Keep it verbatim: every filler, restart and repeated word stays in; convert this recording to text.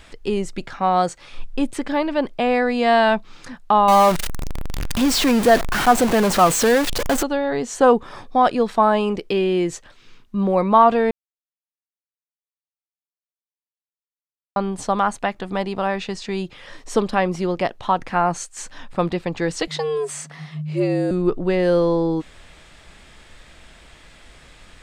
is because it's a kind of an area of history that hasn't been as well served as other areas. So what you'll find is more modern on some aspect of medieval Irish history. Sometimes you will get podcasts from different jurisdictions who will